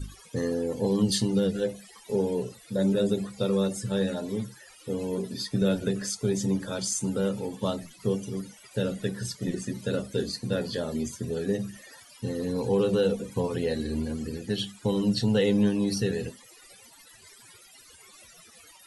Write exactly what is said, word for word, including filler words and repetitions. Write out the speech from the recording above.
Ee, onun dışında o ben biraz da Kurtlar Vadisi hayranıyım. O Üsküdar'da Kız Kulesi'nin karşısında o bankta oturup bir tarafta Kız Kulesi, bir tarafta Üsküdar Camisi böyle. Ee, orada favori yerlerinden biridir. Onun dışında Eminönü'yü severim.